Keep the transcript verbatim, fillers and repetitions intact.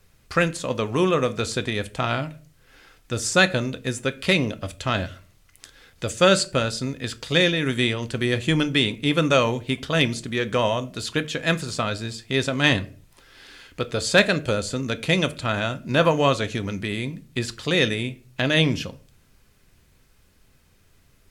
prince or the ruler of the city of Tyre. The second is the king of Tyre. The first person is clearly revealed to be a human being. Even though he claims to be a god, the scripture emphasizes he is a man. But the second person, the king of Tyre, never was a human being, is clearly an angel.